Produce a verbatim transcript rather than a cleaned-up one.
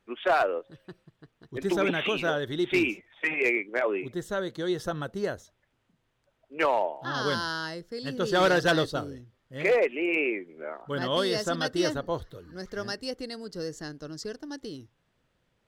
cruzados. ¿Usted sabe una cosa de Filippi? Sí, sí, Claudio. ¿Usted sabe que hoy es San Matías? No. Ah, bueno. Ay, feliz Entonces ahora ya lo sabe. ¿eh? ¡Qué lindo! Bueno, Matías, hoy es San Matías, Matías Apóstol. Nuestro ¿eh? Matías tiene mucho de santo, ¿no es cierto, Matías?